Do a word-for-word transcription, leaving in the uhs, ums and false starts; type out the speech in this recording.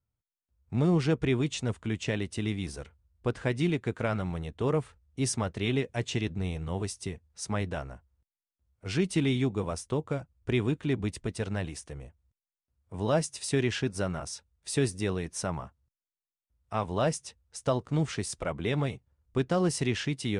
Мы уже привычно включали телевизор, подходили к экранам мониторов и смотрели очередные новости с Майдана. Жители Юго-Востока привыкли быть патерналистами. Власть все решит за нас, все сделает сама. А власть, столкнувшись с проблемой, пыталась решить ее